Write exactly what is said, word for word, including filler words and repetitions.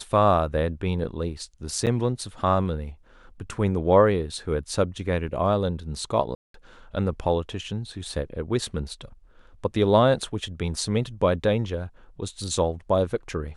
far there had been at least the semblance of harmony between the warriors who had subjugated Ireland and Scotland and the politicians who sat at Westminster, but the alliance which had been cemented by danger was dissolved by victory.